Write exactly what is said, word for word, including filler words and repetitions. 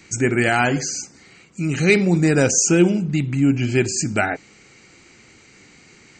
de reais em remuneração de biodiversidade.